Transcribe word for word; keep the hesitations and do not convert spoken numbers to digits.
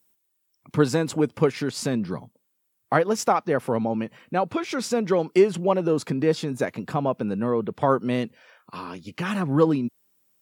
presents with Pusher syndrome. All right, let's stop there for a moment. Now, Pusher syndrome is one of those conditions that can come up in the neuro department. Uh, you got to really